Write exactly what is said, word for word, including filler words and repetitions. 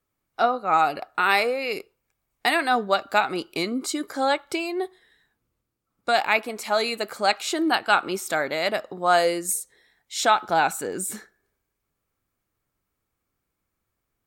Oh God, I I don't know what got me into collecting, but I can tell you the collection that got me started was shot glasses.